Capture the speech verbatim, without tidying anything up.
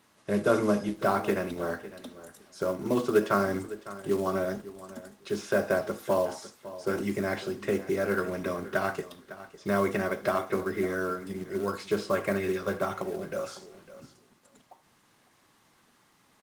and it doesn't let you dock it anywhere. So most of the time, you want to just set that to false so that you can actually take the editor window and dock it. So now we can have it docked over here. It works just like any of the other dockable windows.